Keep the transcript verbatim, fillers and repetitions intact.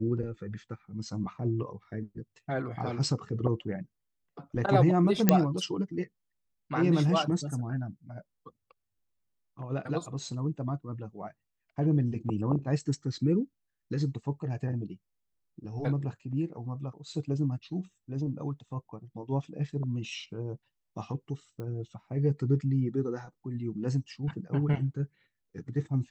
موجودة فبيفتح مثلا محل أو حاجة، حلو على حلو. حسب خبراته يعني. لكن انا ما هي عامة عنديش هي ما وقت، اقدرش أقول لك ليه، ما هي عنديش ملهاش وقت ماسكة مثلا. معينة. ما- اه لا لا، بص، بص لو أنت معاك مبلغ واحد، حاجة من الاتنين، لو أنت عايز تستثمره لازم تفكر هتعمل إيه. لو هو حلو. مبلغ كبير او مبلغ قسط لازم هتشوف، لازم الاول تفكر الموضوع في الاخر مش آه، بحطه في في حاجه تبيض لي بيضه ذهب كل يوم. لازم تشوف الاول انت بتفهم